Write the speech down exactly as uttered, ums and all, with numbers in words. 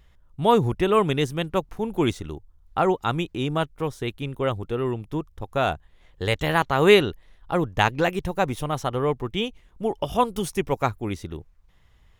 মই হোটেলৰ মেনেজমেণ্টক ফোন কৰিছিলো আৰু আমি এইমাত্ৰ চেক-ইন কৰা হোটেলৰ ৰুমটোত থকা লেতেৰা টাৱেল আৰু দাগ লাগি থকা বিচনাচাদৰৰ প্ৰতি মোৰ অসন্তুষ্টি প্ৰকাশ কৰিছিলোঁ।